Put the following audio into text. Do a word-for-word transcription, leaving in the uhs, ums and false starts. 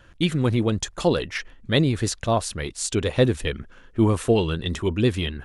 Even when he went to college, many of his classmates stood ahead of him who have fallen into oblivion.